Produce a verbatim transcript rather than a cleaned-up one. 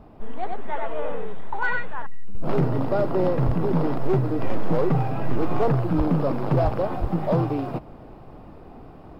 By the English voice, which comes to you from Java on the